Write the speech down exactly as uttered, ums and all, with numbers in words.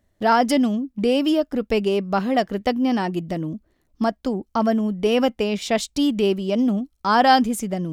ರಾಜನು ದೇವಿಯ ಕೃಪೆಗೆ ಬಹಳ ಕೃತಜ್ಞನಾಗಿದ್ದನು ಮತ್ತು ಅವನು ದೇವತೆ ಷಷ್ಠೀ ದೇವಿಯನ್ನು ಆರಾಧಿಸಿದನು.